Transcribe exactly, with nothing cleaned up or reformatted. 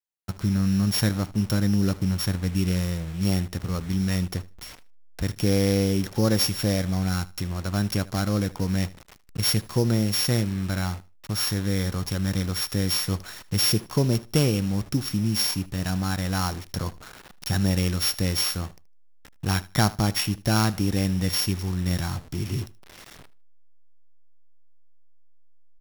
a cui non, non serve appuntare nulla, a cui non serve dire niente probabilmente, perché il cuore si ferma un attimo davanti a parole come "e se come sembra fosse vero ti amerei lo stesso, e se come temo tu finissi per amare l'altro ti amerei lo stesso". La capacità di rendersi vulnerabili.